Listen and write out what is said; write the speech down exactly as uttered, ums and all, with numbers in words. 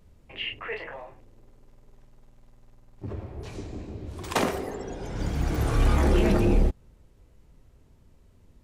Critical.